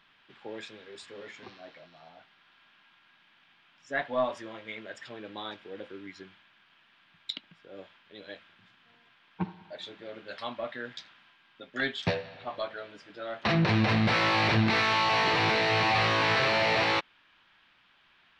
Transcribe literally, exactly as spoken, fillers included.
the chorus and the distortion, like um, uh, Zach Wild is the only name that's coming to mind for whatever reason. So anyway, I shall go to the humbucker, the bridge humbucker on this guitar.